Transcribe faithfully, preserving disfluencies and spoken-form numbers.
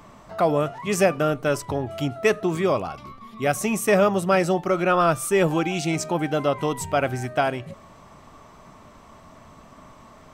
Cauã de Zé Dantas com Quinteto Violado. E assim encerramos mais um programa Acervo Origens, convidando a todos para visitarem